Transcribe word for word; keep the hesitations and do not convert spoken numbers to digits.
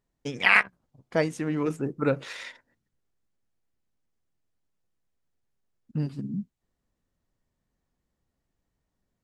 Ah, cai em cima de você, pronto. Uhum.